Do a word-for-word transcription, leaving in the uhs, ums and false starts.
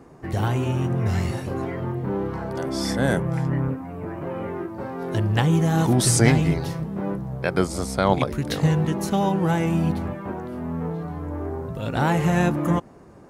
Dying man. A simp. A night after Who's singing? Night, that doesn't sound we like pretend them. It's all right, but I have grown.